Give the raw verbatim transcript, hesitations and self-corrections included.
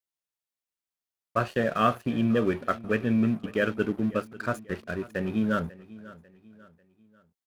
Falle aeth hi i newid ac wedyn mynd i gerdded o gwmpas y castell ar ei phen ei hunain.